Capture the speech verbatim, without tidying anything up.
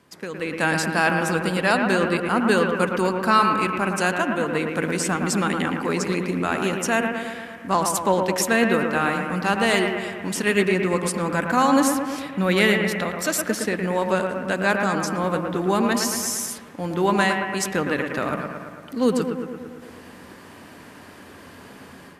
Pildītājs, un tā ir mazliet ir atbildi, atbildi par to, kam ir paredzēta atbildība par visām izmaiņām, ko izglītībā iecer valsts politikas veidotāji. Un tādēļ mums ir arī viedoklis no Garkalnes, no Jeļenas Tocas, kas ir novada, Garkalnes novada domes un domē izpildirektora. Lūdzu.